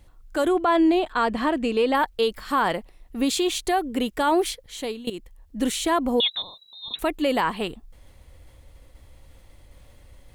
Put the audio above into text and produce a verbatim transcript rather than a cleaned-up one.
करूबांने आधार दिलेला एक हार विशिष्ट ग्रीकांश शैलीत दृश्याभोवती आपटलेला आहे.